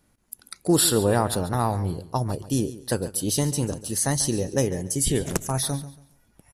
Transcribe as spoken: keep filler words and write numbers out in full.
故事围绕着纳奥米·奥美蒂这个极先进的第三系列类人机器人发生。